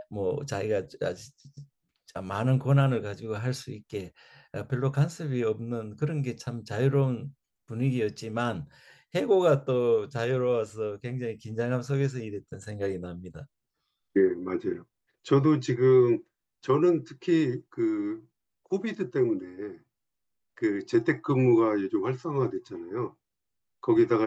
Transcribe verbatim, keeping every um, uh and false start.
뭐 자기가 많은 권한을 가지고 할 수 있게 별로 간섭이 없는 그런 게 참 자유로운 분위기였지만 해고가 또 자유로워서 굉장히 긴장감 속에서 일했던 생각이 납니다. 예, 맞아요. 저도 지금 저는 특히 그 코비드 때문에 그 재택근무가 요즘 활성화됐잖아요. 거기다가